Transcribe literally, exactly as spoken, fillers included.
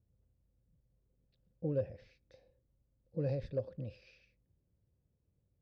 Ulehest, ulehest Loch Nish.